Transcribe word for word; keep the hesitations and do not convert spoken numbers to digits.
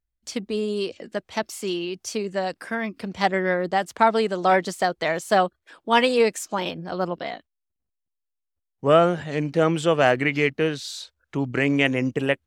to be the Pepsi to the current competitor that's probably the largest out there. So why don't you explain a little bit? Well, in terms of aggregators, to bring an intellect